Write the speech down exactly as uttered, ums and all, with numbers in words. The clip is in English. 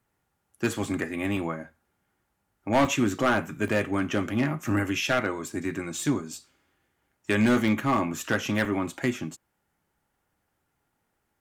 This wasn't getting anywhere, and while she was glad that the dead weren't jumping out from every shadow as they did in the sewers, the unnerving calm was stretching everyone's patience.